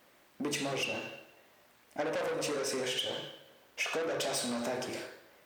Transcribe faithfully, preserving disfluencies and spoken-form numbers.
Być może, ale powiem Ci raz jeszcze, szkoda czasu na takich,